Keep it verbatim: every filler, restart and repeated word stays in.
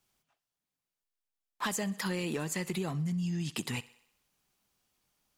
화장터에 여자들이 없는 이유이기도 해.